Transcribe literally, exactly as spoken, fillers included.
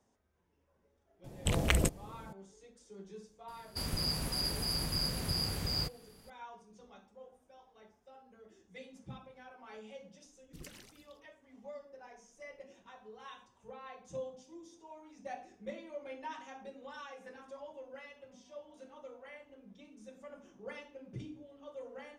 Five or six or just five. Crowds until my throat felt like thunder, veins popping out of my head just so you could feel every word that I said. I've laughed, cried, told true stories that may or may not have been lies, and after all the random shows and other random gigs in front of random people and other random